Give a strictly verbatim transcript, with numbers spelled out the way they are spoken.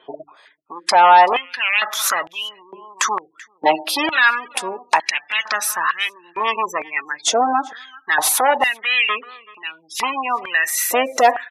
Mtawalika watu sabini tu na kila mtu atapata sahani mbili za nyama choma na soda mbili na mvinyo glasi sita